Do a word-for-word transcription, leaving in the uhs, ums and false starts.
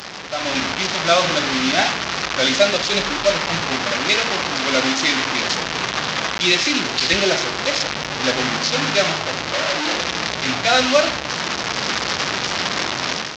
Estamos en distintos lados de la comunidad realizando acciones puntuales tanto con carabineros como con la Policía de Investigación. Y decirlo, que tengan la certeza y la convicción de que vamos a estar en cada lugar